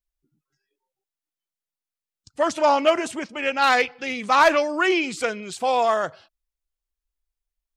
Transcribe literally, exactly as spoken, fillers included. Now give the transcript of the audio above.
First of all, notice with me tonight the vital reasons for